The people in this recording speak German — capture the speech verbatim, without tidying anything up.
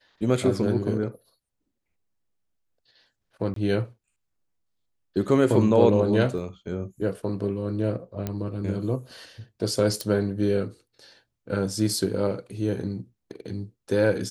Wie meinst du, Also von wo wenn kommen wir wir? von hier, Wir kommen ja vom von Norden Bologna, runter, ja. ja, von Bologna a Ja. Maranello. Das heißt, wenn wir, äh, siehst du ja hier in, in der ist